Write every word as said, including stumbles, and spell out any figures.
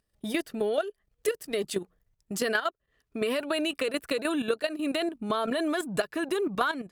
یُتھ مول تیُتھ نیچُو۔ جناب، مہربٲنی کٔرتھ کٔرو لوٗکن ہٕنٛدٮ۪ن معاملن منٛز دخل دِیُن بنٛد۔